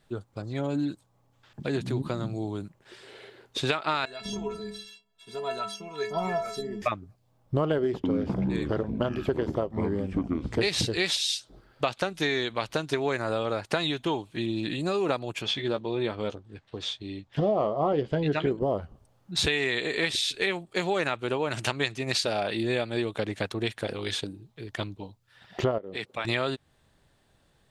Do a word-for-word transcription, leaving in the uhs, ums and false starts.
Yo español. Ahí lo estoy buscando en Google. Se llama. Ah, Las Urdes. Se llama Las Urdes ah, Tierras sí. Pam. No le he visto ese, sí. Pero me han dicho que está muy bien. Que, es, que... es bastante, bastante buena, la verdad. Está en YouTube y, y no dura mucho, así que la podrías ver después. Y... Ah, ah, está en y YouTube, también... va. Sí, es, es, es buena, pero bueno, también tiene esa idea medio caricaturesca de lo que es el, el campo claro. español.